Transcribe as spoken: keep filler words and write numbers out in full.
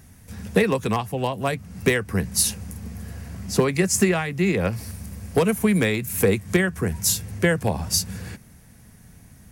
They look an awful lot like bear prints. So he gets the idea, what if we made fake bear prints, bear paws?